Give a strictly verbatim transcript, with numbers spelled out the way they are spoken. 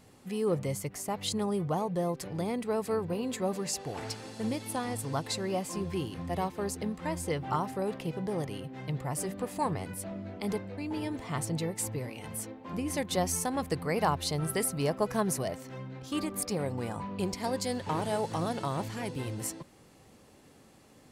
View of this exceptionally well-built Land Rover Range Rover Sport, the midsize luxury S U V that offers impressive off-road capability, impressive performance, and a premium passenger experience. These are just some of the great options this vehicle comes with: heated steering wheel, intelligent auto on-off high beams,